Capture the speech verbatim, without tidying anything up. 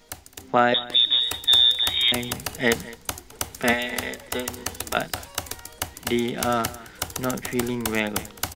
find at pattern, but they are not feeling well.